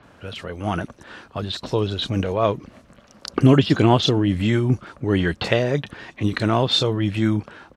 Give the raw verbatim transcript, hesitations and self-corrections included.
That's where I want it. I'll just close this window out. Notice you can also review where you're tagged, and you can also review